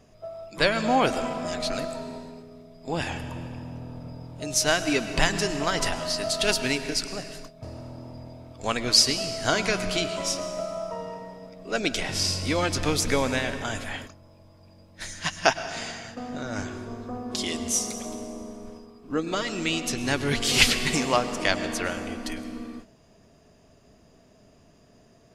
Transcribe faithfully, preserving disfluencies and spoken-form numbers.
There are more of them, actually. Where? Inside the abandoned lighthouse. It's just beneath this cliff. Want to go see? I got the keys. Let me guess, you aren't supposed to go in there either. uh, kids. Remind me to never keep any locked cabinets around you, too.